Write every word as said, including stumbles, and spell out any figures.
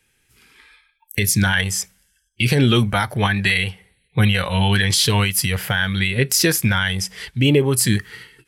It's nice. You can look back one day when you're old and show it to your family. It's just nice being able to